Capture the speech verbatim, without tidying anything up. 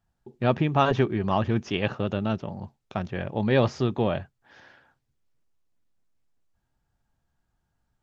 然后乒乓球、羽毛球结合的那种感觉，我没有试过哎。